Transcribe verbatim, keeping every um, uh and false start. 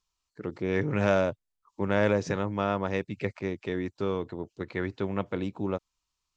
Creo que es una, una de las escenas más, más épicas que, que he visto, que, pues, que he visto en una película.